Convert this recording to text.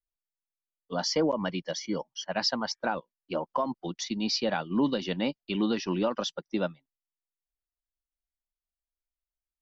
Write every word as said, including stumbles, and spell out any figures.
La seua meritació serà semestral i el còmput s'iniciarà l'u de gener i l'u de juliol respectivament.